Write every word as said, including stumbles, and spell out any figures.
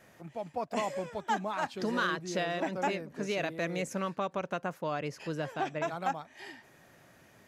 Un po', un po' troppo, un po' too much. Too much, dire, così sì. Era per me, sono un po' portata fuori, scusa Fabri. No, no, ma